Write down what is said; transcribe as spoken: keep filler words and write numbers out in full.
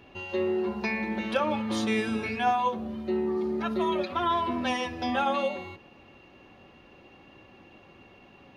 Don't you know, not for a moment, no.